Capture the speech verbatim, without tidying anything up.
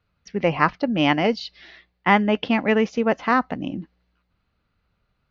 who they have to manage, and they can't really see what's happening.